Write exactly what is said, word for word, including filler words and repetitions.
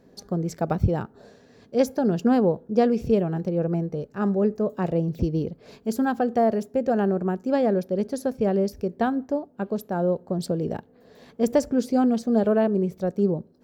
con discapacidad. Esto no es nuevo, ya lo hicieron anteriormente, han vuelto a reincidir. Es una falta de respeto a la normativa y a los derechos sociales que tanto ha costado consolidar. Esta exclusión no es un error administrativo,